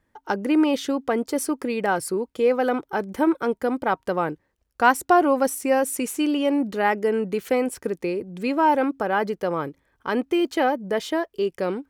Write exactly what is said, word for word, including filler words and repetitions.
अग्रिमेषु पञ्चसु क्रीडासु केवलम् अर्धम् अङ्कं प्राप्तवान्, कास्पारोवस्य सिसिलियन् ड्र्यागन् डिफेन्स् कृते द्विवारं पराजितवान्, अन्ते च दश एकं